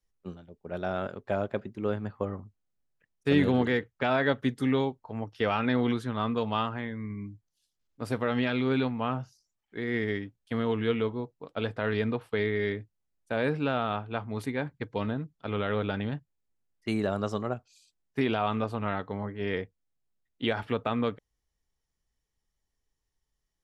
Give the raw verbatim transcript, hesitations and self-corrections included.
Una locura, la, cada capítulo es mejor con Sí, como el... que cada capítulo como que van evolucionando más en, no sé, para mí algo de lo más eh, que me volvió loco al estar viendo fue, ¿sabes? La- las músicas que ponen a lo largo del anime. Sí, la banda sonora. Sí, la banda sonora como que iba explotando